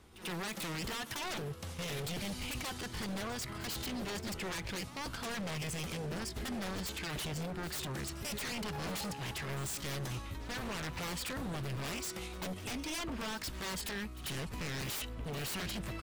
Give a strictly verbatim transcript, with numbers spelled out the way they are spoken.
Directory dot com. And you can pick up the Pinellas Christian Business Directory full-color magazine in most Pinellas churches and bookstores, featuring devotions by Charles Stanley, Clearwater pastor Willie Rice, and Indian Rocks pastor Jeff Parrish. We're searching for